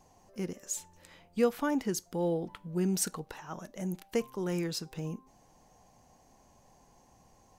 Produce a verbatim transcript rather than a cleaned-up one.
It is. You'll find his bold, whimsical palette and thick layers of paint